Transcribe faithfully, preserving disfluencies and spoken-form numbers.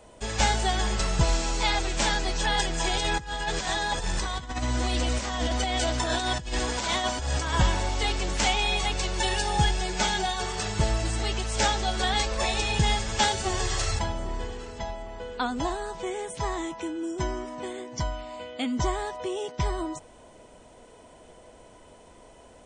Our love is like a movement, and I've become